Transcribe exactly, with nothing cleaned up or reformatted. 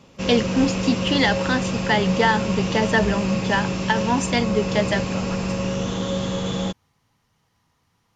Elle constitue la principale gare de Casablanca avant celle de Casaport.